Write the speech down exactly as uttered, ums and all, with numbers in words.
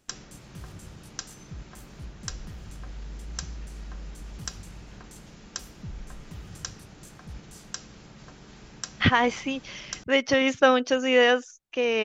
Ay, sí. De hecho, he visto muchos videos que